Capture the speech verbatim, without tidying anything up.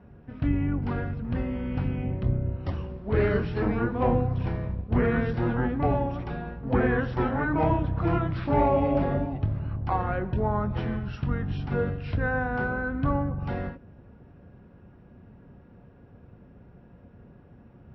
Be with me. Where's the remote? Where's the remote? Where's the remote control? I want to switch the channel.